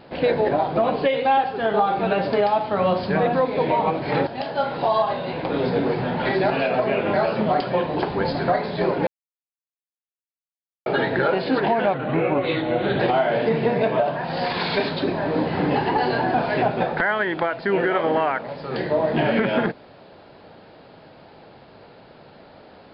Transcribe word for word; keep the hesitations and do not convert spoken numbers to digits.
Cable. Don't say faster, Lock, unless they off for us. Yeah. They broke the law. That's a fall, I think. Hey, that's yeah, my cable was twisted. I still. Pretty good. This is going up. Alright. Apparently you bought too good of a lock. Yeah.